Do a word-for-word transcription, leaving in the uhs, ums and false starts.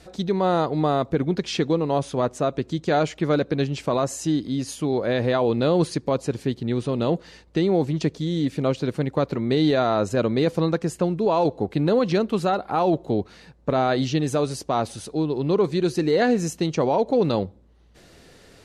Aqui de uma, uma pergunta que chegou no nosso WhatsApp aqui, que acho que vale a pena a gente falar se isso é real ou não, se pode ser fake news ou não. Tem um ouvinte aqui, final de telefone quatro seis zero seis, falando da questão do álcool, que não adianta usar álcool para higienizar os espaços. O, o norovírus, ele é resistente ao álcool ou não?